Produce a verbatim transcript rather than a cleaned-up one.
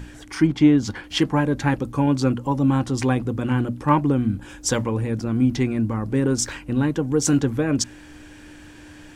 treaties, shipwriter type accords, and other matters like the banana problem. Several heads are meeting in Barbados in light of recent events.